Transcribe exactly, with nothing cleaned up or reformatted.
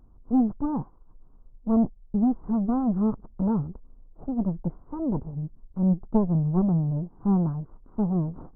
his breath. When Yisroel dropped blood, she would have defended him and given willingly her life for his.